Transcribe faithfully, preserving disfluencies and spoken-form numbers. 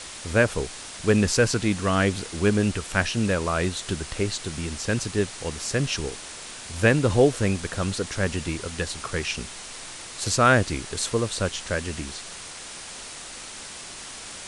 Therefore, when necessity drives women to fashion their lives to the taste of the insensitive or the sensual, then the whole thing becomes a tragedy of desecration. Society is full of such tragedies.